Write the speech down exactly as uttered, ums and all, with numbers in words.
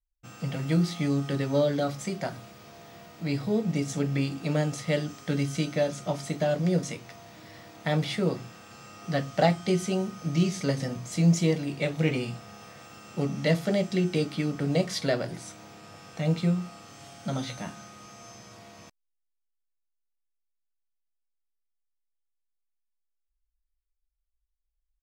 introduce you to the world of sitar. We hope this would be immense help to the seekers of sitar music. I am sure that practicing these lessons sincerely every day would definitely take you to next levels. Thank you. Namaskar.